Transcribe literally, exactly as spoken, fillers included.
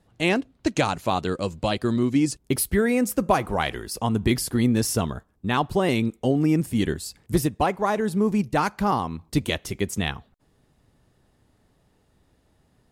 and the godfather of biker movies. Experience the Bike Riders on the big screen this summer, now playing only in theaters. Visit bike riders movie dot com to get tickets now.